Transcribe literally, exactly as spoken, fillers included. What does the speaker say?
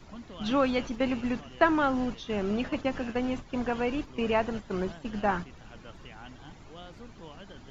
Джой, я тебя люблю, ты самая лучшая. Мне хотя, когда не с кем говорить, ты рядом со мной всегда.